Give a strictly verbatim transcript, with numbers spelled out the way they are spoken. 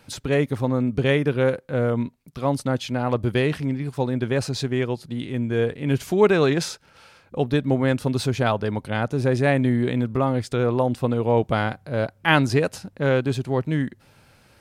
spreken van een bredere um, transnationale beweging, in ieder geval in de westerse wereld, die in, de, in het voordeel is op dit moment van de Sociaaldemocraten. Zij zijn nu in het belangrijkste land van Europa uh, aan zet. Uh, dus het wordt nu